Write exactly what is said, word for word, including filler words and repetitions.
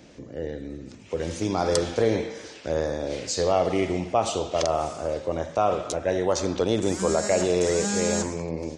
eh, por encima del tren eh, se va a abrir un paso para eh, conectar la calle Washington Irving con la calle eh,